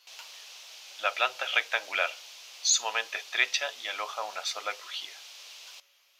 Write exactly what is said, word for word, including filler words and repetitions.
La planta es rectangular, sumamente estrecha y aloja una sola crujía.